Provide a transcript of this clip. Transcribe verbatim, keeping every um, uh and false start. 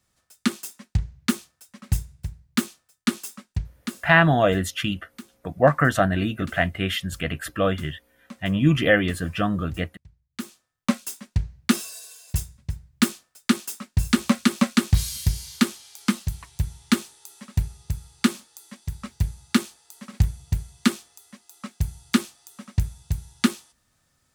Palm oil is cheap, but workers on illegal plantations get exploited, and huge areas of jungle get